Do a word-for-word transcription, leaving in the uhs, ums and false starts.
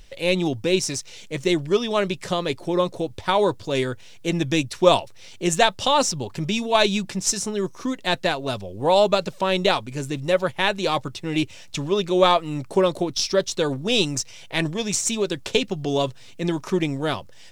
annual basis if they really want to become a quote-unquote power player in the Big twelve. Is that possible? Can B Y U consistently recruit at that level? We're all about to find out because they've never had the opportunity to really go out and quote-unquote stretch their wings and really see what they're capable of in the recruiting realm.